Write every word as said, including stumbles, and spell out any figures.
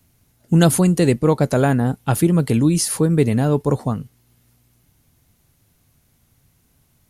Una fuente de pro-catalana afirma que Luis fue envenenado por Juan.